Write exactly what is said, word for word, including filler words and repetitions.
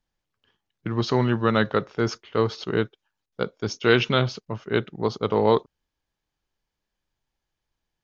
It was only when I got this close to it that the strangeness of it was at all.